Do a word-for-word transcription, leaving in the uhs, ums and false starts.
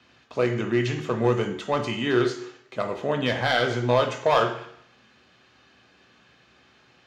Plagued the region for more than twenty years, California has, in large part,